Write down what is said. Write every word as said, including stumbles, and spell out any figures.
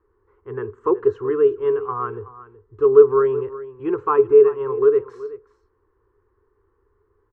and then focus really in on delivering unified data analytics